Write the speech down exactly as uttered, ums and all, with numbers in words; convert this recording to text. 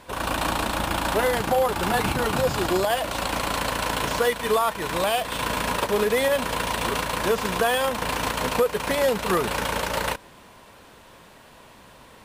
Very important to make sure this is latched. The safety lock is latched. Pull it in, this is down, and put the pin through.